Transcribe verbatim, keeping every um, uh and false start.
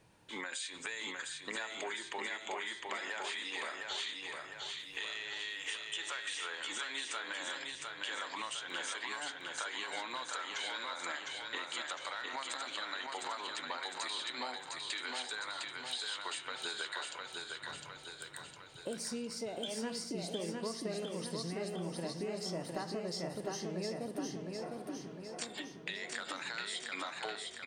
με συνδέει, με συνδέει μια πολύ πολύ μια πολύ παλιά φιλία. Ε, κοιτάξτε, δεν ήταν κεραυνός εν εθεριά, τα γεγονότα γεγονότα εκεί τα πράγματα για να υποβάλω την παρέτησή μου τη Δευτέρα είκοσι πέντε δεκαετία. Εσύ είσαι ένας ιστορικός τέλεχος της Νέας Δημοκρατίας, φτάσατε σε αυτό το σημείο και αυτό το σημείο. Καταρχάς να πω